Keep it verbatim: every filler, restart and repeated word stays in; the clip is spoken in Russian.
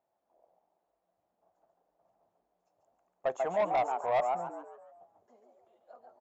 Почему у нас классный?